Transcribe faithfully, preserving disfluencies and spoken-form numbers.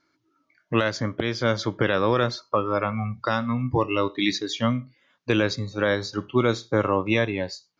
Las empresas operadoras pagarán un canon por la utilización de las infraestructuras ferroviarias.